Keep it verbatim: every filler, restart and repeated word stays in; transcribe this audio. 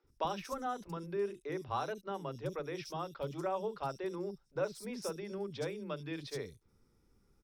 પાર્શ્વનાથ મંદિર એ ભારતના મધ્યપ્રદેશમાં ખજુરાહો ખાતેનું દસમી સદીનું જૈન મંદિર છે.